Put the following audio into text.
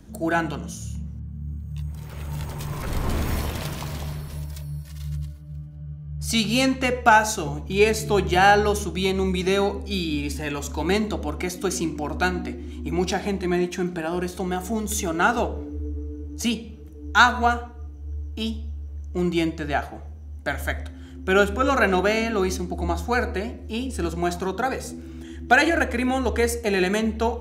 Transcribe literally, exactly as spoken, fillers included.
curándonos. Siguiente paso, y esto ya lo subí en un video y se los comento porque esto es importante y mucha gente me ha dicho, emperador, esto me ha funcionado. Sí, agua y un diente de ajo, perfecto. Pero después lo renové, lo hice un poco más fuerte y se los muestro otra vez. Para ello requerimos lo que es el elemento